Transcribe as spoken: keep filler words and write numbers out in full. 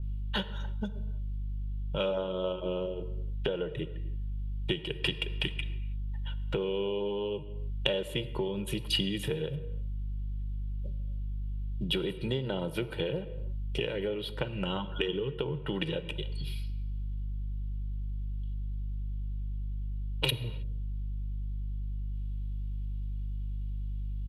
अ, चलो ठीक ठीक है ठीक है ठीक है। तो ऐसी कौन सी चीज है जो इतनी नाजुक है कि अगर उसका नाम ले लो तो वो टूट जाती है?